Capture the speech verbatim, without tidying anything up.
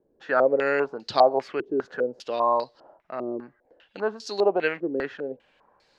potentiometers and toggle switches to install. Um, and there's just a little bit of information